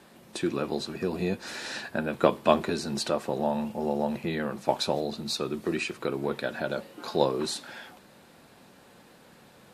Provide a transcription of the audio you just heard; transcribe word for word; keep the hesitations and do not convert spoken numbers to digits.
two levels of hill here, and they've got bunkers and stuff along all along here and foxholes, and so the British have got to work out how to close